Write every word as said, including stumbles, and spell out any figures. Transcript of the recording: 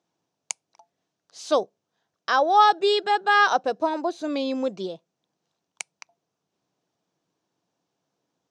So, awɔ bi bɛba ɔpɛpɔn bosome yi mu deɛ.